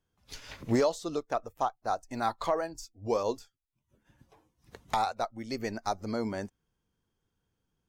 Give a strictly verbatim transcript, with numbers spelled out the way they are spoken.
We also looked at the fact that in our current world uh, that we live in at the moment,